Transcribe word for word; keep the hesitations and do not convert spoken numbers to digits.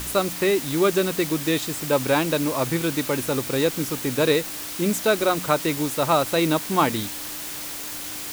ಸಂಸ್ಥೆ ಯುವಜನತೆಗುದ್ದೇಶಿಸಿದ ಬ್ರ್ಯಾಂಡ್ ಅನ್ನು ಅಭಿವೃದ್ಧಿಪಡಿಸಲು ಪ್ರಯತ್ನಿಸುತ್ತಿದ್ದರೆ ಇನ್ಸ್ಟಾಗ್ರಾಂ ಖಾತೆಗೂ ಸಹ ಸೈನ್ ಅಪ್ ಮಾಡಿ.